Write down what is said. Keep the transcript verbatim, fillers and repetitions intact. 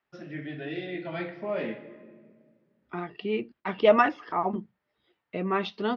de vida aí, como é que foi? Aqui, aqui é mais calmo, é mais tranquilo.